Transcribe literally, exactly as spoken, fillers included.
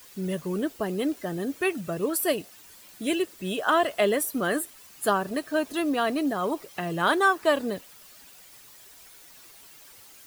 مےٚ گوٚو نہٕ پننین کنن پیٹھ بھروسے ییٚلہ پی آر ایلس منٛز ژارنہٕ خٲطرٕ میانہ ناوک اعلان آو کرنہٕ۔